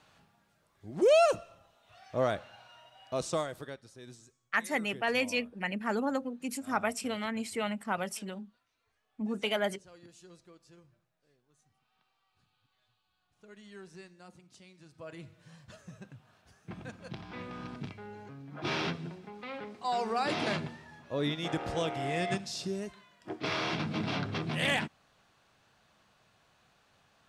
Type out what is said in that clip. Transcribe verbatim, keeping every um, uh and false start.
Woo! All right. Oh, sorry, I forgot to say this is. আচ্ছা নেপালে যে মানে ভালো ভালো কিছু খাবার ছিল না নিশ্চয়ই অনেক খাবার ছিল ঘুরতে গেলা যে thirty years in nothing changes buddy. All right then. Oh, you need to plug in and shit. Yeah.